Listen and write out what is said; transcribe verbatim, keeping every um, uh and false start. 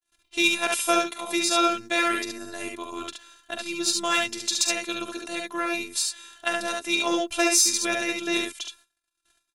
He had folk of his own buried in the neighbourhood, and he was minded to take a look at their graves, and at the old places where they lived.